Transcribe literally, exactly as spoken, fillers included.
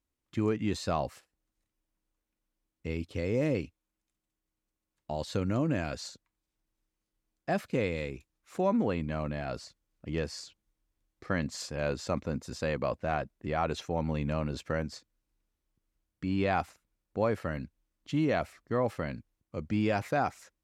do-it-yourself, A K A, also known as F K A, formerly known as, I guess Prince has something to say about that, the artist formerly known as Prince, B F, boyfriend, G F, girlfriend, or B F F,